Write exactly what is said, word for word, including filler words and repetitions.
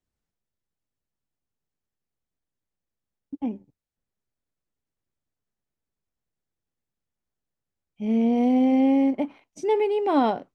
はい。へえ。え、ちなみに今